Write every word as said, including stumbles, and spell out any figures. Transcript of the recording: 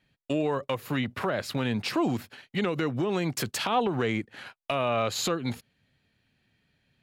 or a free press, when in truth, you know, they're willing to tolerate uh, certain